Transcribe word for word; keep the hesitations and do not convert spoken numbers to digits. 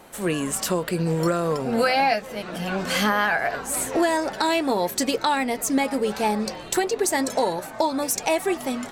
Freeze talking Rome. We're thinking Paris. Well, I'm off to the Arnott's Mega Weekend. twenty percent off almost everything.